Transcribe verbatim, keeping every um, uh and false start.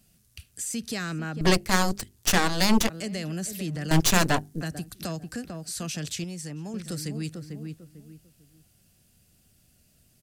Si chiama Blackout Challenge ed è una sfida lanciata da TikTok, social cinese molto seguito.